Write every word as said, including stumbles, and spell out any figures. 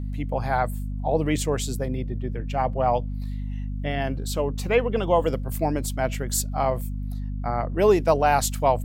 people have all the resources they need to do their job well. And so today we're going to go over the performance metrics of uh, really the last twelve